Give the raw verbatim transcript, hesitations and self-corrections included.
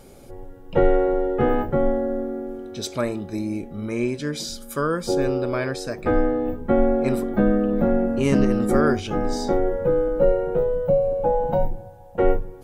Just playing the major first and the minor second in, in inversions.